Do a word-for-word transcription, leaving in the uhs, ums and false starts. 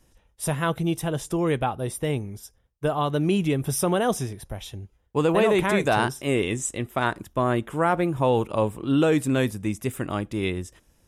So how can you tell a story about those things that are the medium for someone else's expression? Well, the They're way they characters. do that is, in fact, by grabbing hold of loads and loads of these different ideas